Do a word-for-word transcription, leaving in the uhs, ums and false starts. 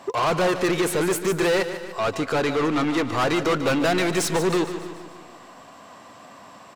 ಆದಾಯ ತೆರಿಗೆ ಸಲ್ಲಿಸದಿದ್ರೆ ಅಧಿಕಾರಿಗಳು ನಮಗೆ ಭಾರಿ ದೊಡ್ಡ ದಂಡನೆ ವಿಧಿಸಬಹುದು.